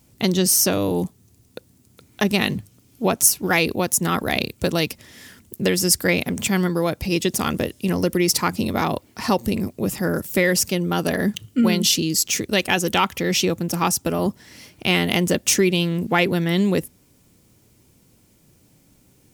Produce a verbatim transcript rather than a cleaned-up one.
and just so, again, what's right, what's not right. But like, there's this great, I'm trying to remember what page it's on, but, you know, Liberty's talking about helping with her fair-skinned mother mm-hmm. when she's, tr- like, as a doctor, she opens a hospital and ends up treating white women with